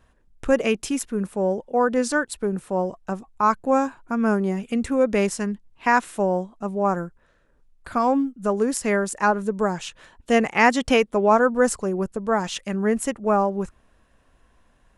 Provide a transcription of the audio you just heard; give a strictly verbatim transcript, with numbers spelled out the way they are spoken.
Put a teaspoonful or dessert spoonful of aqua ammonia into a basin half full of water. Comb the loose hairs out of the brush. Then agitate the water briskly with the brush and rinse it well with